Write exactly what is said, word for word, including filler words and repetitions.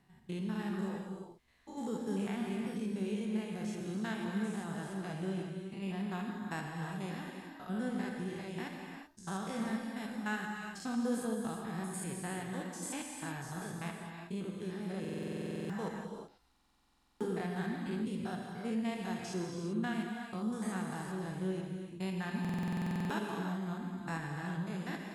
đến ba mươi độ. Khu vực từ Nghệ An đến Thừa Thiên Huế đêm nay và chiều tối mai có mưa rào và dông vài nơi, ngày nắng nóng và nắng nóng gai gắt, có nơi đạt đến gai gắt. Gió Tây Nam cấp hai cấp ba, trong mưa dông có khả năng xảy ra lốc sét và gió giật mạnh, nhiệt độ từ hai mươi bảy độ. Từ Đà Nẵng đến Bình Thuận đêm nay và chiều tối mai có mưa rào và dông vài nơi, ngày nắng, Bắc có nắng nóng và nắng nóng gai gắt.